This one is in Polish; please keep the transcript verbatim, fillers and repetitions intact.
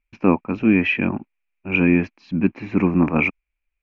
Często okazuje się, że jest zbyt zrównoważony.